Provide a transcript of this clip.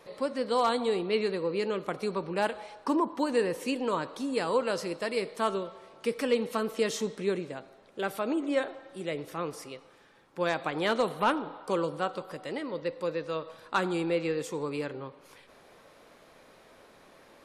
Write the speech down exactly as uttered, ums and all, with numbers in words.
Después de dos años y medio de gobierno del Partido Popular, ¿cómo puede decirnos aquí ahora la secretaria de Estado que es que la infancia es su prioridad? La familia y la infancia. Pues apañados van con los datos que tenemos después de dos años y medio de su gobierno.